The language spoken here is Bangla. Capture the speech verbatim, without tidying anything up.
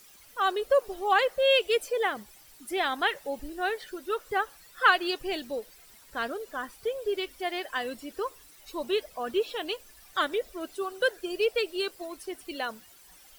আমি তো ভয় পেয়ে গেছিলাম যে আমার অভিনয়ের সুযোগটা হারিয়ে ফেলবো, কারণ কাস্টিং ডিরেক্টরের আয়োজিত ছবির অডিশনে আমি প্রচণ্ড দেরিতে গিয়ে পৌঁছেছিলাম।